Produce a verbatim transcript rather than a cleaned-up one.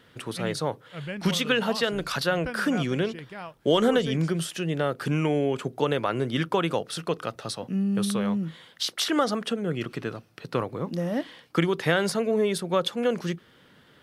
조사에서 구직을 하지 않는 가장 큰 이유는 원하는 임금 수준이나 근로 조건에 맞는 일거리가 없을 것 같아서였어요. 음. 십칠만 삼천 명이 이렇게 대답했더라고요. 네. 그리고 대한상공회의소가 청년 구직